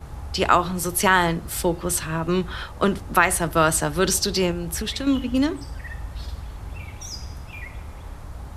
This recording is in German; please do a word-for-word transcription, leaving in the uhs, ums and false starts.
die auch einen sozialen Fokus haben und vice versa. Würdest du dem zustimmen, Regine?